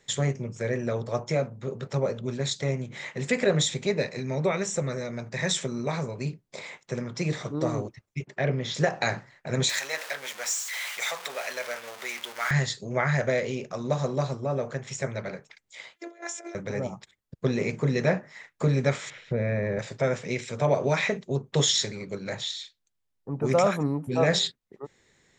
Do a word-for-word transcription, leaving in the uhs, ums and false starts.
شوية موتزاريلا وتغطيها ب- بطبقة جلاش تاني. الفكرة مش في كده، الموضوع لسه ما ما انتهاش في اللحظة دي. انت لما بتيجي تحطها امم. وتبتدي تقرمش، لا انا مش هخليها تقرمش بس، يحطوا بقى لبن وبيض ومعاها ش- ومعاها بقى ايه، الله الله الله لو كان في سمنة بلدي، يبقى السمنة البلدي. لا. كل ايه كل ده، كل ده في في تعرف ايه، في طبق واحد وتطش الجلاش، انت ويطلع تعرف لك ان انت الجلاش